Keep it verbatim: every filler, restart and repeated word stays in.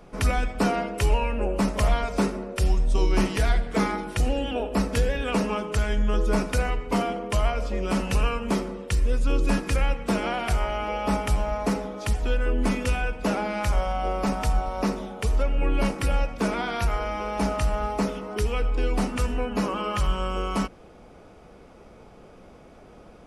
Plata con un paso, pulso bellaca, fumo de la mata y no se atrapa fácil la mami, de eso se trata. Si tú eres mi gata, botamos la plata, pégate una mamá.